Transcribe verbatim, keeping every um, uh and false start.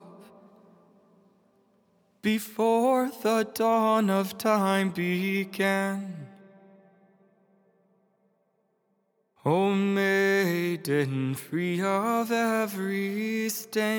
before the dawn of time began. O maiden free of every stain,